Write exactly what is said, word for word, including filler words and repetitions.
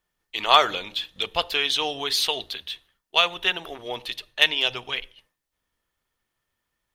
In Ireland, the butter is always salted. Why would anyone want it any other way?